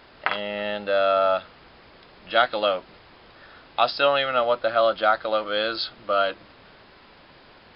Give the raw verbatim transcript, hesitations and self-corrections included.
and uh, jackalope. I still don't even know what the hell a jackalope is, but